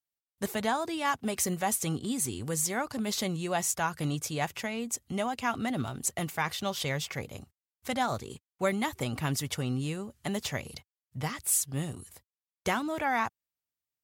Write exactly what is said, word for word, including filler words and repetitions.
The Fidelity app makes investing easy with zero-commission U S stock and E T F trades, no account minimums, and fractional shares trading. Fidelity, where nothing comes between you and the trade. That's smooth. Download our app.